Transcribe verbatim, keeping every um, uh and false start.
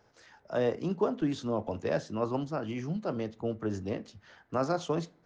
É, enquanto isso não acontece, nós vamos agir juntamente com o presidente nas ações